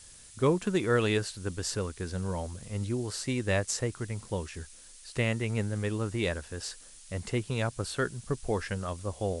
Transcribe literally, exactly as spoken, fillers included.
Go to the earliest of the basilicas in Rome, and you will see that sacred enclosure, standing in the middle of the edifice, and taking up a certain proportion of the whole.